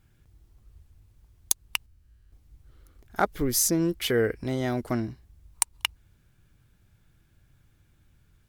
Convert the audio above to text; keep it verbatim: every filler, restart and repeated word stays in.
Applesin twer ne yɔnko no.